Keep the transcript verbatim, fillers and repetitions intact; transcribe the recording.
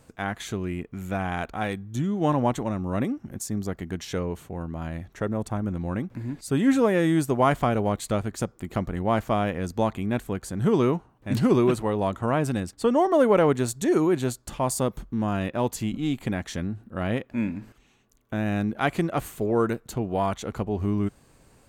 actually that. I do want to watch it when I'm running. It seems like a good show for my treadmill time in the morning. Mm-hmm. So usually I use the Wi-Fi to watch stuff, except the company Wi-Fi is blocking Netflix and Hulu. And Hulu is where Log Horizon is. So normally what I would just do is just toss up my L T E connection, right? Mm. And I can afford to watch a couple Hulu